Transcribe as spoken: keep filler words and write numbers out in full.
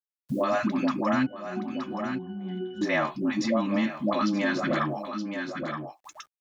Poden contemporant, poden contemporant, C E O, principalment a les mines de carbó, a les mines de carbó.